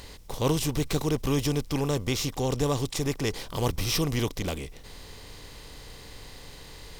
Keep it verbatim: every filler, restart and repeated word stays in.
খরচ উপেক্ষা করে প্রয়োজনের তুলনায় বেশি কর দেওয়া হচ্ছে দেখলে আমার ভীষণ বিরক্তি লাগে।